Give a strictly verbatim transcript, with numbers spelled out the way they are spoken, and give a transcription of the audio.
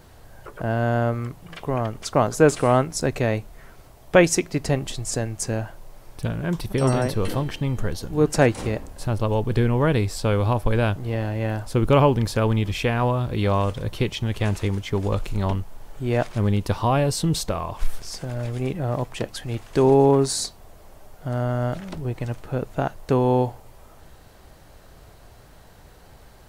Um, grants, grants. There's grants. Okay. Basic detention centre. Turn an empty field right. into a functioning prison. We'll take it. Sounds like what we're doing already, so we're halfway there. Yeah, yeah. So we've got a holding cell, we need a shower, a yard, a kitchen and a canteen, which you're working on. Yeah. And we need to hire some staff. So we need uh, objects, we need doors. Uh, we're going to put that door